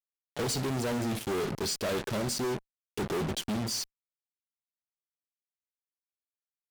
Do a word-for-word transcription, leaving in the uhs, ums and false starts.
Außerdem sang sie für The Style Council, The Go-Betweens,